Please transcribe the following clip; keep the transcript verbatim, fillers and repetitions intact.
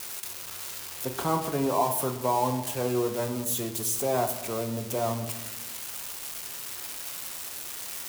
The company offered voluntary redundancy to staff during the downturn.